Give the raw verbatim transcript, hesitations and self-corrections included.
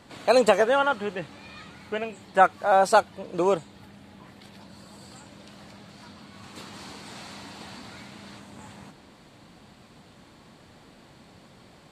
Kan jaketnya mana duitnya? Kuwi nang jak uh, sak dhuwur.